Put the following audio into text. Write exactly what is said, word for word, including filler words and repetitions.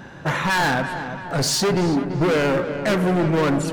have a city where everyone